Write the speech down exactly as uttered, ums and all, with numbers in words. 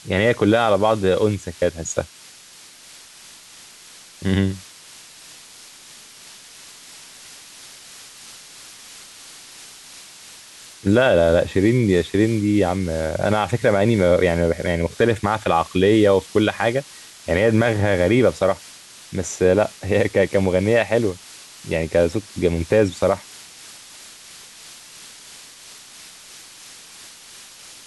يعني هي كلها على بعض انثى كده تحسها. مهم. لا لا لا، شيرين دي شيرين دي يا عم، انا على فكره مع اني ما- يعني يعني مختلف معاها في العقليه وفي كل حاجه. يعني هي دماغها غريبه بصراحه. بس لا، هي ك- كمغنيه حلوه. يعني كصوت ممتاز بصراحه.